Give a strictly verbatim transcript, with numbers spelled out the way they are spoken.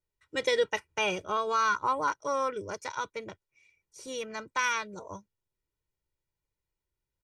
มันจะดูแปลกๆอ้อว่าอ้อว่าเออหรือว่าจะเอาเป็นแบบครีมน้ำตาลเหรอ